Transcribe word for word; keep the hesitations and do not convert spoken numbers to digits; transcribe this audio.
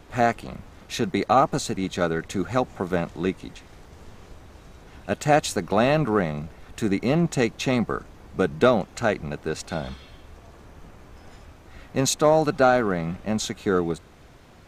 packing should be opposite each other to help prevent leakage. Attach the gland ring to the intake chamber, but don't tighten at this time. Install the die ring and secure with